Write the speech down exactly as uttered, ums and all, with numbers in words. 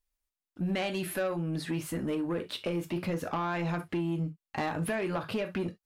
many films recently, which is because I have been uh, very lucky. I've been